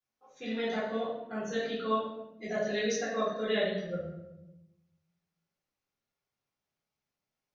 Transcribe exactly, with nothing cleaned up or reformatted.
Filmetako, antzerkiko eta telebistako aktore aritu da.